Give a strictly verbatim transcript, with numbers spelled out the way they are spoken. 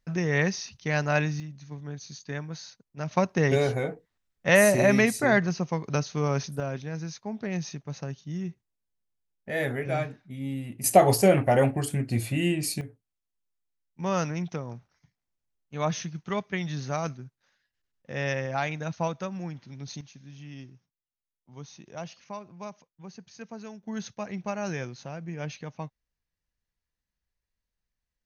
D S, que é Análise e Desenvolvimento de Sistemas, na FATEC. Aham. É, é Sei, meio perto sei. da sua, facu- da sua cidade, né? Às vezes compensa ir passar aqui. É É. verdade. E e você tá gostando, cara? É um curso muito difícil. Mano, então, eu acho que pro aprendizado é, ainda falta muito, no sentido de você. Acho que falta, você precisa fazer um curso pa- em paralelo, sabe? Eu acho que a faculdade